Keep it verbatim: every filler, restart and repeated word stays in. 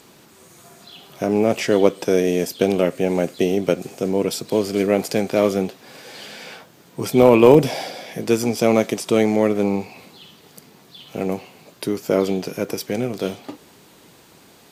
I'm not sure what the spindle R P M might be, but the motor supposedly runs ten thousand with no load. It doesn't sound like it's doing more than, I don't know, two thousand at the spindle. The